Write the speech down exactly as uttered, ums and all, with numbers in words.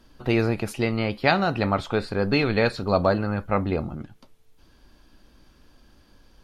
И закисление океана для морской среды являются глобальными проблемами.